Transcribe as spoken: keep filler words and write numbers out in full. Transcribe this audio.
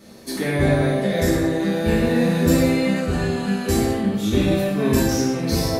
Scared.